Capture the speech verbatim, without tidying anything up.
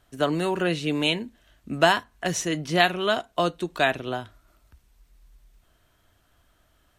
del meu regiment va assetjar-la o tocar-la.